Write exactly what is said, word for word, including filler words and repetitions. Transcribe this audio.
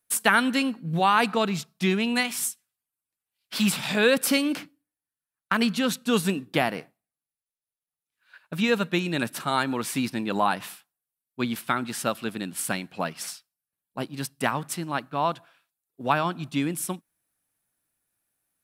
understanding why God is doing this. He's hurting, and he just doesn't get it. Have you ever been in a time or a season in your life where you found yourself living in the same place? Like you're just doubting, like, God, why aren't you doing something?